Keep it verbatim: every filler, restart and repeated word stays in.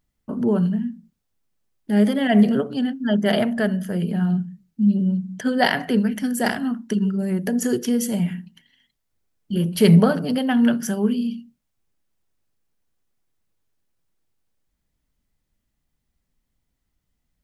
Nó buồn đấy. Đấy, thế nên là những lúc như thế này thì em cần phải ờ, ừm, thư giãn, tìm cách thư giãn hoặc tìm người tâm sự chia sẻ để chuyển bớt những cái năng lượng xấu đi.